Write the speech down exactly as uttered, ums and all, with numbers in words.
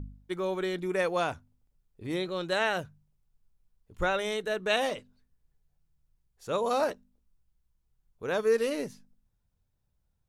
to go over there and do that? Why? If you ain't gonna die, it probably ain't that bad. So what? Whatever it is.